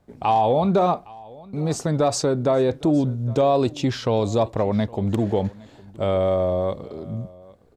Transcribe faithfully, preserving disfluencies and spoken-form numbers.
A onda mislim da se da je tu Dalić išao zapravo nekom drugom uh,